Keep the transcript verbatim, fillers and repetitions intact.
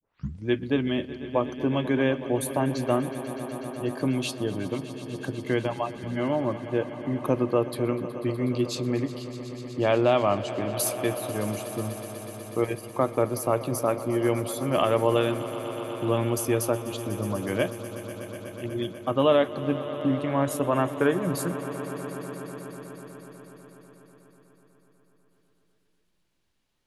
Gidilebilir mi? Baktığıma göre Bostancı'dan yakınmış diye duydum. Kadıköy'den var mı bilmiyorum ama bir de Büyükada'da atıyorum bir gün geçirmelik yerler varmış. Böyle bisiklet sürüyormuşsun. Böyle sokaklarda sakin sakin yürüyormuşsun ve arabaların kullanılması yasakmış duyduğuma göre. E, Adalar hakkında bilgin varsa bana aktarabilir misin?